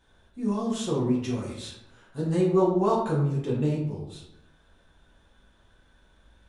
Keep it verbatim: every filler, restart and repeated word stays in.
You also rejoice, and they will welcome you to Naples.